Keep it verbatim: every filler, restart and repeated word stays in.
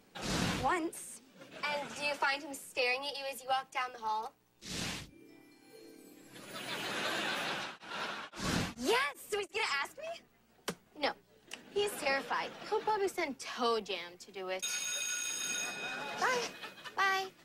Once. And do you find him staring at you as you walk down the hall? Yes! So he's gonna ask me? No. He's terrified. He'll probably send Toe Jam to do it. Bye. Bye.